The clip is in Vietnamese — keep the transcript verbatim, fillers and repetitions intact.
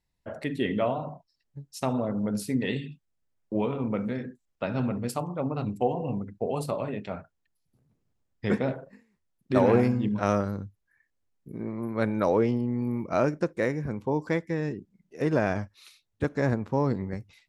cái chuyện đó. Xong rồi mình suy nghĩ, ủa mình đấy, tại sao mình phải sống trong cái thành phố mà mình khổ sở vậy trời, thiệt á, đi làm nội gì mà. ờ, mình nội ở tất cả các thành phố khác á, ấy là tất cả thành phố hiện nay